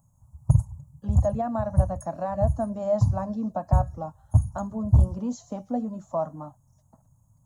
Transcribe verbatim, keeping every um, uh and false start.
L'italià marbre de Carrara també és blanc i impecable, amb un tint gris feble i uniforme.